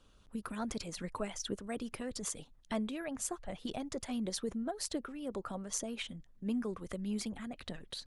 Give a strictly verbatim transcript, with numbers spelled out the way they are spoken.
We granted his request with ready courtesy, and during supper he entertained us with most agreeable conversation, mingled with amusing anecdotes.